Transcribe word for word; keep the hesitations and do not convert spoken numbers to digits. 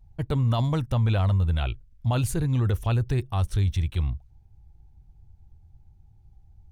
പോരാട്ടം നമ്മൾ തമ്മിലാണെന്നതിനാൽ മത്സരങ്ങളുടെ ഫലത്തെ ആശ്രയിച്ചിരിക്കും.